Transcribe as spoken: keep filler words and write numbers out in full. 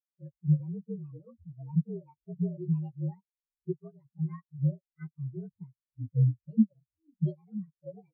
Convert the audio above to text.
generando una losa delante de la propia ordinaria ciudad y por la zona de Atayota, en el centro. Llegaron a acceder al